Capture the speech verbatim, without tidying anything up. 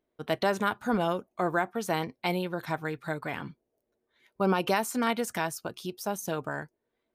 that does not promote or represent any recovery program. When my guests and I discuss what keeps us sober,